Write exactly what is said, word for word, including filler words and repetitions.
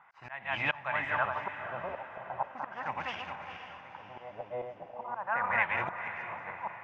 지난 일 년간의 지난 싫어 싫어 코로나 때문에 외국